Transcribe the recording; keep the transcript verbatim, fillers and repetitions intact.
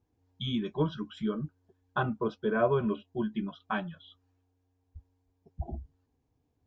y de construcción han prosperado en los últimos años.